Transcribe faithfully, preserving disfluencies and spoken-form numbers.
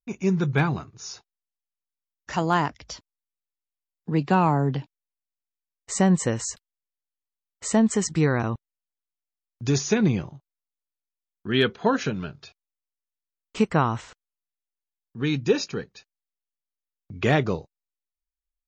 in the balance. Collect. Regard. Census. Census Bureau. Decennial. Reapportionment. Kickoff. Redistrict. Gaggle.